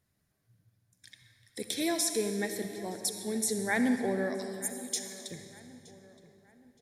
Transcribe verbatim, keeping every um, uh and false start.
The chaos game method plots points in random order along the track.